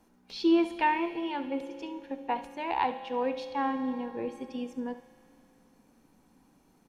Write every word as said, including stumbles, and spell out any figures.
She is currently a visiting professor at Georgetown University's